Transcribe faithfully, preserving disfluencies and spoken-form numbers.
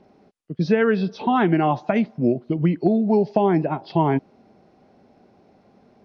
Because there is a time in our faith walk that we all will find at times